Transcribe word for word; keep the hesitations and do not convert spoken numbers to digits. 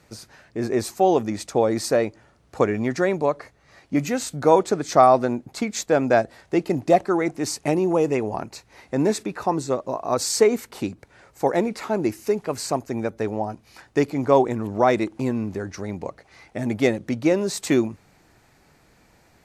is, is full of these toys, say, put it in your dream book. You just go to the child and teach them that they can decorate this any way they want. And this becomes a, a safe keep for any time they think of something that they want. They can go and write it in their dream book. And again, it begins to